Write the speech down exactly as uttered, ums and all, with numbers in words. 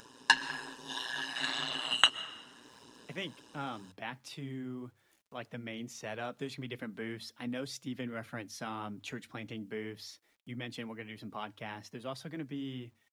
I think um, back to like the main setup, there's gonna be different booths. I know Stephen referenced some um, church planting booths. You mentioned we're gonna do some podcasts. There's also gonna be